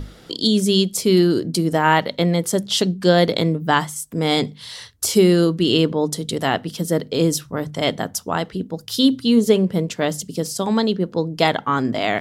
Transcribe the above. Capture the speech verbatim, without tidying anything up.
easy to do that. And it's such a good investment to be able to do that because it is worth it. That's why people keep using Pinterest, because so many people get on there.